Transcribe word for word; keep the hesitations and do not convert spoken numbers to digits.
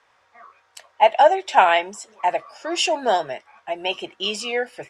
At other times, at a crucial moment, I make it easier for